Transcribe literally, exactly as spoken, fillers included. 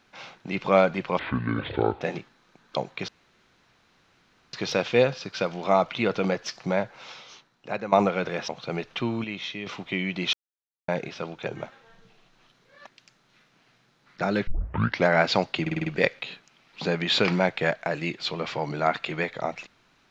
des, pro, des profils instantanés. Donc, qu'est-ce que ça fait? C'est que ça vous remplit automatiquement la demande de redressement. Ça met tous les chiffres où il y a eu des changements et ça vaut calmement. Dans le déclaration Québec, vous avez seulement qu'à aller sur le formulaire Québec entre